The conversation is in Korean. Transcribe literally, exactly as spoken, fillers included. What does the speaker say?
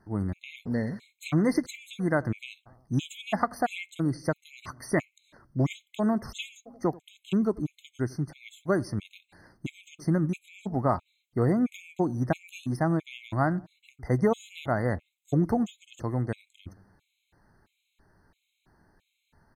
하고 있는 네. 장례식이라든가 이민의 학사 과정이 시작 학생, 무조건은 투숙적 긴급 인력을 신청할 수가 있습니다. 이는 미 정부가 여행도 이 단 이상을 정한 백여 나라에 공통 적용됩니다.